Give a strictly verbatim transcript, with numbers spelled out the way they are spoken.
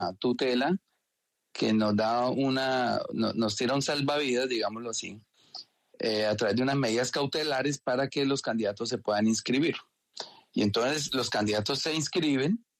tutela que nos da una, no, nos tira un salvavidas, digámoslo así, eh, a través de unas medidas cautelares para que los candidatos se puedan inscribir. Y entonces los candidatos se inscriben